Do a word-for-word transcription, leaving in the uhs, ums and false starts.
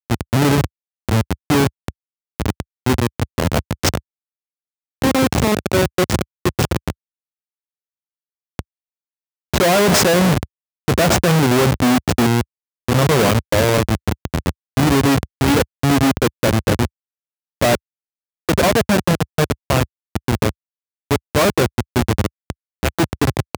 So I would say the best thing would be to, number one, follow our really, really, really good study, but it all depends on the type of time, regardless of